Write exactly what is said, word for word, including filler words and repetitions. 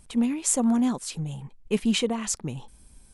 To marry someone else, you mean, if he should ask me?